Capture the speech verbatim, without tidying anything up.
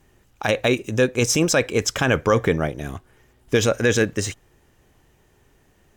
I, I the, it seems like it's kind of broken right now. There's a there's a this